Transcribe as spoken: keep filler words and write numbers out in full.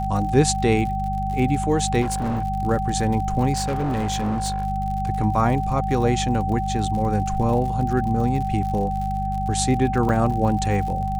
On this date, eighty-four statesmen representing twenty-seven nations, the combined population of which is more than twelve hundred million people, were seated around one table.